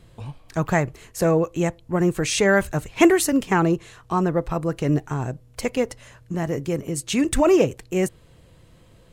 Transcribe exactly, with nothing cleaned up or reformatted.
Okay, so, yep, running for sheriff of Henderson County on the Republican uh, ticket. That, again, is June twenty-eighth is